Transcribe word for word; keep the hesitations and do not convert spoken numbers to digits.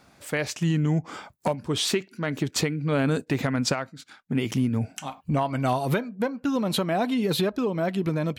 fast lige nu. Om på sigt man kan tænke noget andet, det kan man sagtens, men ikke lige nu. Nå, men og hvem, hvem bider man så mærke i? Altså jeg bider mærke i blandt andet